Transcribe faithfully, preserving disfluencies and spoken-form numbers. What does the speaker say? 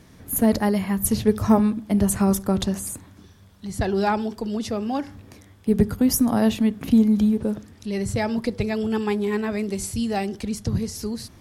Seid alle herzlich willkommen in das Haus Gottes. Les saludamos con mucho amor. Wir begrüßen euch mit viel Liebe. Le deseamos que tengan una mañana bendecida en Cristo Jesús.